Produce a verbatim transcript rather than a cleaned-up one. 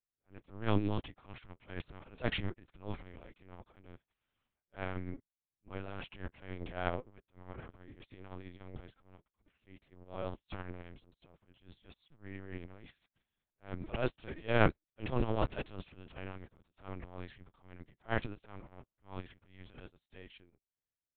and it's a real multicultural place. So it's actually it's lovely, like, you know, kind of um my last year playing out with them or whatever, you're seeing all these young guys coming up with completely wild surnames and stuff, which is just really, really nice. Um, but as to, yeah, I don't know what that does for the dynamic of the town, all these people come in and be part of the town, or all these people use it as a station